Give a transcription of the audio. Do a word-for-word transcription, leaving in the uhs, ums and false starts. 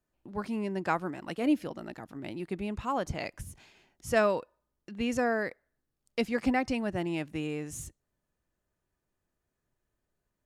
working in the government, like any field in the government. You could be in politics. So these are, if you're connecting with any of these,